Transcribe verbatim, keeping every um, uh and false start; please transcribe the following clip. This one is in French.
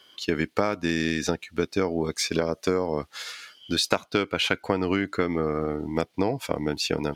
qu'il n'y avait pas des incubateurs ou accélérateurs de start-up à chaque coin de rue comme euh, maintenant, enfin, même s'il y en a